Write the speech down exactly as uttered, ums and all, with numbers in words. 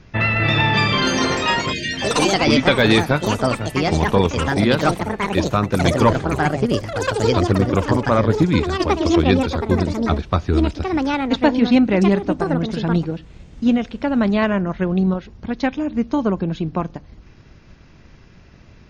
Julita Calleja, Calleja, como todos los días, como todos los días, está ante el micrófono para recibir ante el micrófono para recibir a cuantos oyentes acuden al espacio de nuestra ciudad. Espacio siempre abierto para nuestros amigos y en el que cada mañana nos reunimos para charlar de todo lo que nos importa.